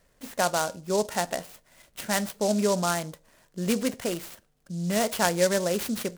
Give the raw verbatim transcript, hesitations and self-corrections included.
Discover your purpose, transform your mind, live with peace, nurture your relationship